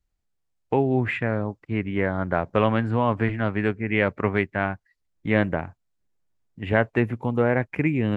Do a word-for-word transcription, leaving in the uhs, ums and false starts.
Poxa, eu queria andar. Pelo menos uma vez na vida eu queria aproveitar e andar. Já teve quando eu era criança.